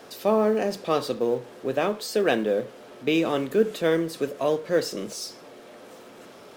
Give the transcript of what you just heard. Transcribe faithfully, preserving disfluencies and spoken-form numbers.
As far as possible, without surrender, be on good terms with all persons.